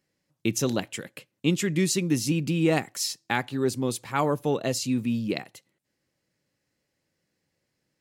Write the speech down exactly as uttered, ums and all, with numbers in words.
It's electric. Introducing the Z D X, Acura's most powerful S U V yet.